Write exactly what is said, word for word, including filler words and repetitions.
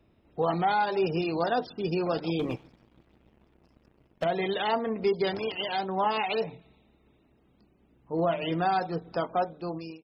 وماله ونفسه ودينه، بل الأمن بجميع أنواعه هو عماد التقدم